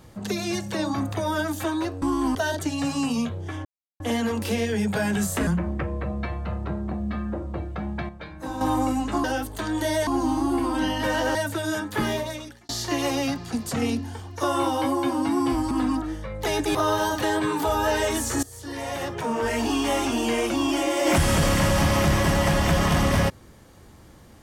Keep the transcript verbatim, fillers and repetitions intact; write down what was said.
These they were born from your body, and I'm carried by the sound. Oh, love the never break shape we take. Oh, baby, all them voices slip away. Yeah, yeah, yeah.